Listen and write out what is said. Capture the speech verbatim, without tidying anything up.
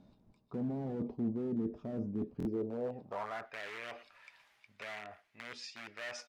Comment retrouver les traces des prisonniers dans l'intérieur d'un aussi vaste